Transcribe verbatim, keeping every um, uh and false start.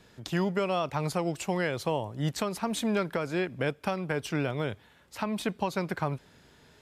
기후변화 당사국 총회에서 이천삼십 년까지 메탄 배출량을 삼십 퍼센트 감